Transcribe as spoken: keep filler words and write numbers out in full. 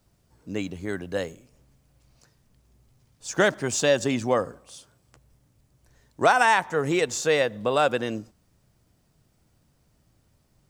need to hear today. Scripture says these words. Right after he had said, beloved, in